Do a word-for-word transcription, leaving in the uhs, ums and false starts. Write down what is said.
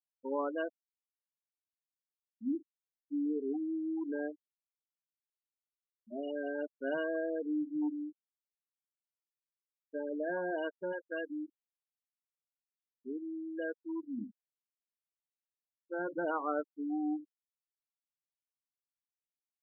قال يؤثرون آثارهم ثلاثة ثلة فبعثوا